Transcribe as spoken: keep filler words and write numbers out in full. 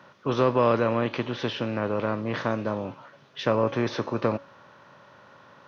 روزا با آدمایی که دوستشون ندارم میخندم و شبا توی سکوتم